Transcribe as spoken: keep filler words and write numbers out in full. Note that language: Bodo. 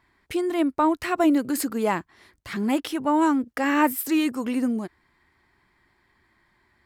फिन रेम्पआव थाबायनो गोसो गैया। थांनाय खेबआव आं गाज्रियै गोग्लैदोंमोन।